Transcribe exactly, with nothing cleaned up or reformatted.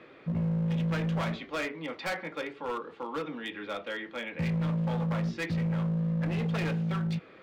And you play it twice. You play, you know, technically for, for rhythm readers out there, you're playing an eighth note followed by six eighth note. And then you play the thirteenth.